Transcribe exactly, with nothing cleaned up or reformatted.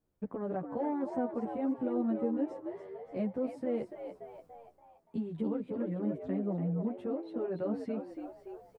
con otras cosas, por ejemplo, ¿me entiendes? Entonces, y yo, por ejemplo, yo me distraigo mucho, sobre todo si